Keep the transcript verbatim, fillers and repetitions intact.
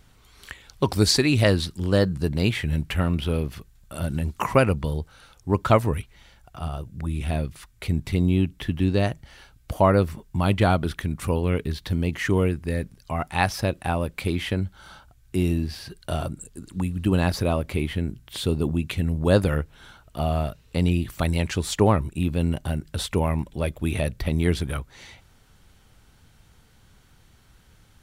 Look, the city has led the nation in terms of an incredible recovery. Uh, we have continued to do that. Part of my job as controller is to make sure that our asset allocation is, um, we do an asset allocation so that we can weather uh, any financial storm, even an, a storm like we had ten years ago.